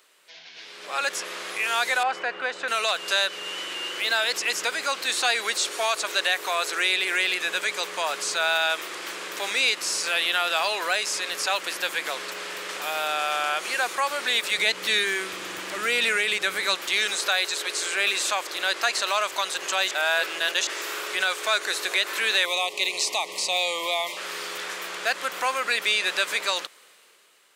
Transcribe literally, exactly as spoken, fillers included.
Well, it's, you know, I get asked that question a lot. Uh, you know, it's it's difficult to say which parts of the Dakar is really, really the difficult parts. Um, for me, it's, uh, you know, the whole race in itself is difficult. Uh, you know, probably if you get to really, really difficult dune stages, which is really soft, you know, it takes a lot of concentration and, and you know, focus to get through there without getting stuck. So um, that would probably be the difficult